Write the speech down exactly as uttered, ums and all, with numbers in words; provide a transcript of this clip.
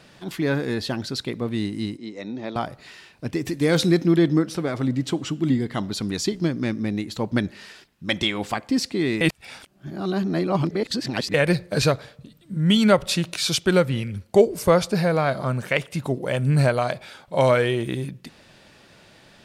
Flere øh, chancer skaber vi i, i anden halvleg. Og det, det, det er jo sådan lidt, nu det er et mønster i hvert fald i de to Superliga-kampe, som vi har set med, med, med Næstrup, men, men det er jo faktisk... Øh, ja, det. Altså, min optik, så spiller vi en god første halvleg og en rigtig god anden halvleg, og... Øh,